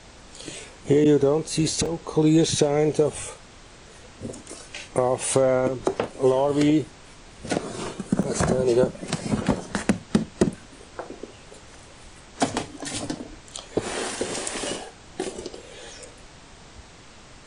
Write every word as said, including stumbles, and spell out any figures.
Here you don't see so clear signs of of uh, larvae. Let's turn it up.